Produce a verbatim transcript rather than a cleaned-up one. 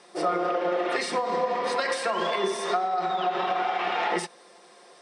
So this one, this next song is uh,